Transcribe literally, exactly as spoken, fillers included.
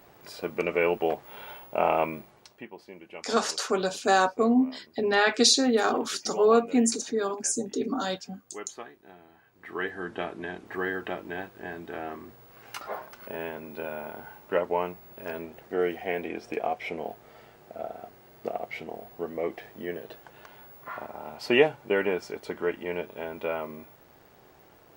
have been available. Um, Kraftvolle Färbung, energische, ja oft rohe Pinselführung sind ihm eigen. Website, uh, Dreher dot net, Dreher dot net, and um, and uh, grab one. And very handy is the optional, uh, the optional remote unit. Uh, so yeah, there it is. It's a great unit, and um,